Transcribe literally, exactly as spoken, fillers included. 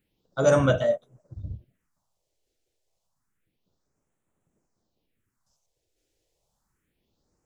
अगर हम बताएं तो।